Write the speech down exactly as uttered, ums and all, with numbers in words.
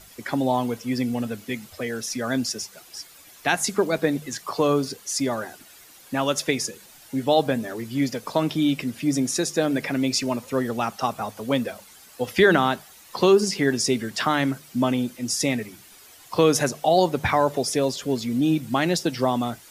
that come along with using one of the big player C R M systems. That secret weapon is closed C R M. Now let's face it, we've all been there. We've used a clunky, confusing system that kind of makes you want to throw your laptop out the window. Well, fear not, Close is here to save your time, money, and sanity. Close has all of the powerful sales tools you need, minus the drama,